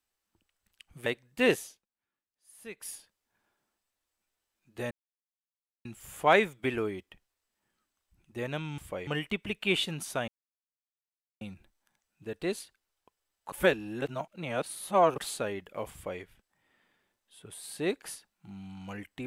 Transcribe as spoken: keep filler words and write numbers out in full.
Avec this six, then five below it, then a five multiplication sign, that is fell not near short side of five. So six multiplied